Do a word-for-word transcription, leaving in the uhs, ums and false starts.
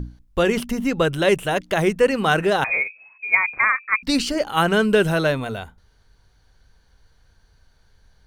परिस्थिती बदलायचा काहीतरी मार्ग आहे याचा अतिशय आनंद झालाय मला.